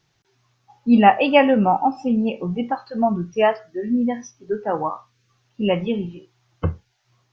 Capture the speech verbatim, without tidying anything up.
Il a également enseigné au département de théâtre de l'Université d'Ottawa, qu'il a dirigé.